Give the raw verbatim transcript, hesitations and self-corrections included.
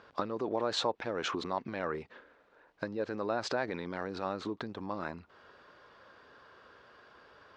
I know that what I saw perish was not Mary, and yet in the last agony Mary's eyes looked into mine.